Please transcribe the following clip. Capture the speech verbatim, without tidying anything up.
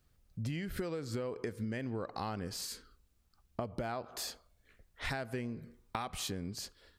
Do you feel as though if men were honest about having options